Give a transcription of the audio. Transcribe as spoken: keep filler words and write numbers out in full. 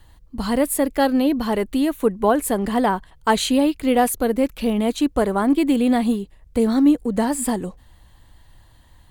भारत सरकारने भारतीय फुटबॉल संघाला आशियाई क्रीडा स्पर्धेत खेळण्याची परवानगी दिली नाही तेव्हा मी उदास झालो.